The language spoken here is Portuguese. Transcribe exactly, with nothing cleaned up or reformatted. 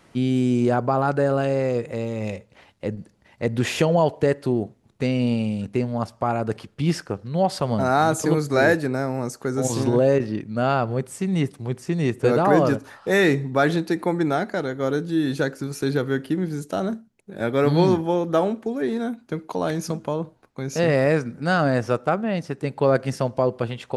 E a balada, ela é, é, é, é do chão ao teto, tem, tem umas paradas que pisca. Nossa, mano, Ah, muito sim, os loucura. L E D, né? Umas coisas Uns assim, né? L E D, não, muito sinistro, muito sinistro, é Eu da hora. acredito. Ei, vai a gente tem que combinar, cara, agora de, já que você já veio aqui me visitar, né? Agora eu vou, Hum, vou dar um pulo aí, né? Tenho que colar aí em São Paulo pra conhecer. é, é, não, é exatamente. Você tem que colar aqui em São Paulo pra gente